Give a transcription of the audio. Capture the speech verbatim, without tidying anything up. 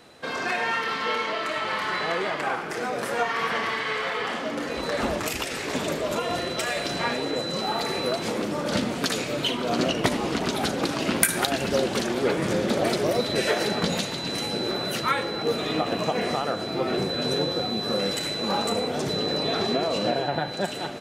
Connor looking